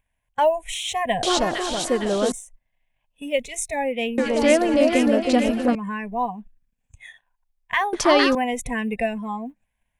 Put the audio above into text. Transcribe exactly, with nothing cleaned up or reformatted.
Oh, shut up, shut up, said Lewis. He had just started a fairly new game of jumping from a high wall. I'll tell you when it's time to go home.